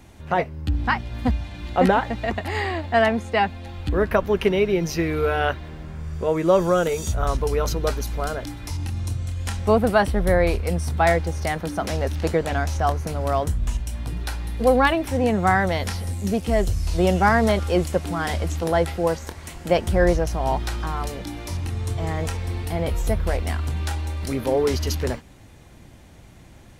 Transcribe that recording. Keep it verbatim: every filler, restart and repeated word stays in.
Hi. Hi. I'm Matt. And I'm Steph. We're a couple of Canadians who, uh, well, we love running, uh, but we also love this planet. Both of us are very inspired to stand for something that's bigger than ourselves in the world. We're running for the environment because the environment is the planet. It's the life force that carries us all. Um, and, and it's sick right now. We've always just been a